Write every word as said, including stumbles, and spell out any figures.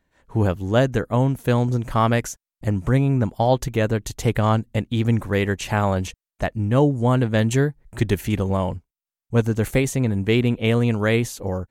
who have led their own films and comics and bringing them all together to take on an even greater challenge that no one Avenger could defeat alone. Whether they're facing an invading alien race or